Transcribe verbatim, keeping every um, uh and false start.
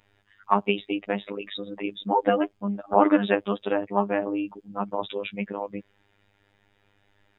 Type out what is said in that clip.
attīstīt veselīgas uzvedības modeli un organizēt, uzturēt labvēlīgu un atbalstošu mikrobitu.